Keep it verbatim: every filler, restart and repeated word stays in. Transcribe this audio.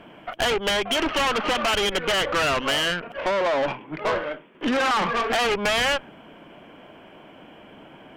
Hey, man, get a phone to somebody in the background, man. Hold on. Yeah. Hey, man.